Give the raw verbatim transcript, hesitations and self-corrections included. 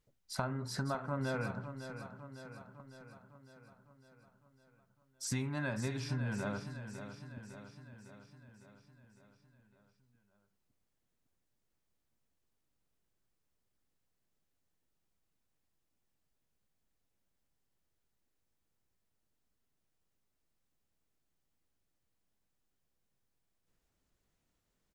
Sen, senin hakkında ne öğrendin? Zihnine ne düşündüğün, evet.